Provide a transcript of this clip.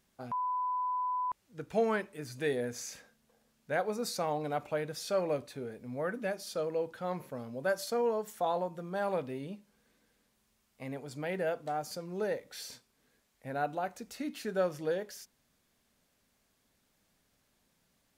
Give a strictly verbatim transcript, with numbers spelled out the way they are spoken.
Uh, the point is this. That was a song and I played a solo to it. And where did that solo come from? Well, that solo followed the melody and it was made up by some licks. And I'd like to teach you those licks.